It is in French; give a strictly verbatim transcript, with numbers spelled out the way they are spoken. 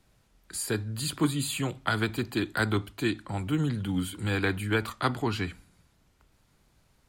Cette disposition avait été adoptée en deux mille douze, mais elle a dû être abrogée.